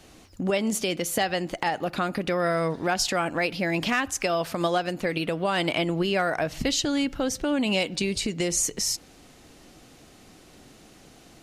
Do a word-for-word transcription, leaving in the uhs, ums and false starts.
Wednesday the seventh at La Conquistadora restaurant right here in Catskill from eleven thirty to one, and we are officially postponing it due to this